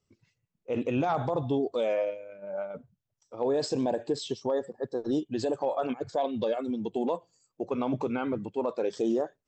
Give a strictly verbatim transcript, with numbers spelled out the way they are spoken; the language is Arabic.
اللاعب برضو آه، هو ياسر ما ركزش شويه في الحته دي، لذلك هو انا معاك فعلا ضيعني من بطوله، وكنا ممكن نعمل بطوله تاريخيه.